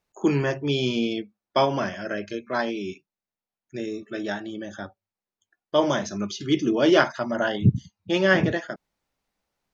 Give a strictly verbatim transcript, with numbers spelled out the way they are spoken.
คุณแม็กมีเป้าหมายอะไรใกล้ๆในระยะนี้ไหมครับเป้าหมายสำหรับชีวิตหรือว่าอยากทำอะไรง่ายๆก็ได้ครับ